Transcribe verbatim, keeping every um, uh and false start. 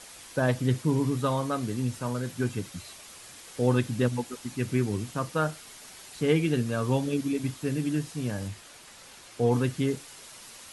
Belki de kurulduğu zamandan beri insanlar hep göç etmiş. Oradaki demografik yapıyı bozmuş. Hatta şeye gidelim ya, Roma'yı bile bittiğini bilirsin yani. Oradaki